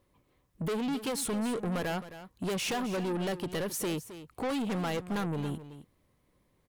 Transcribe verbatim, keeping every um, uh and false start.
دہلی کے سنی امراء یا شاہ ولی اللہ کی طرف سے کوئی حمایت نہ ملی۔